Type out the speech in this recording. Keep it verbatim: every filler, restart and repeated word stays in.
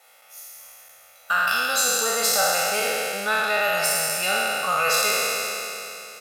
Aquí no se puede establecer una clara distinción con respecto